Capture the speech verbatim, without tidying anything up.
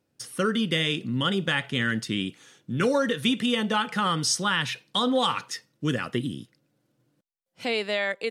thirty-day money-back guarantee. NordVPN.com slash unlocked without the E. Hey there, it's